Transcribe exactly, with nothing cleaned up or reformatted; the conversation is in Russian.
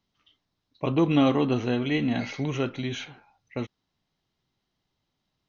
Подобного рода заявления служат лишь разжиганию